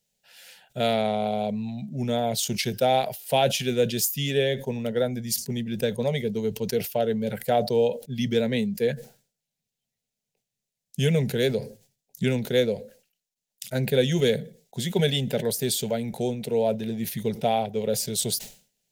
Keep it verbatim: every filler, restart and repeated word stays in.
Uh, una società facile da gestire con una grande disponibilità economica dove poter fare mercato liberamente? Io non credo, io non credo. Anche la Juve, così come l'Inter lo stesso, va incontro a delle difficoltà, dovrà essere sostenuta